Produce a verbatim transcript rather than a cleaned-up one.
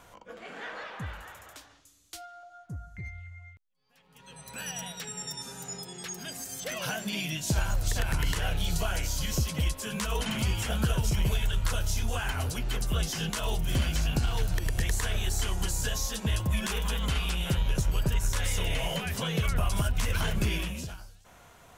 I need it, chop, chop, Miyagi Vice. You should get to know me. I cut you in to cut you out. We can play Shinobi. They say it's a recession that we living in. That's what they say. So I don't play about my dividends.